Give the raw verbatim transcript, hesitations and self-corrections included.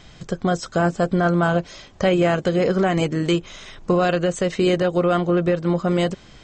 tıkması satın almagy taýýardygy eglan edildi. Bu barada Safiyede Gurban Guly Berdimухаммедов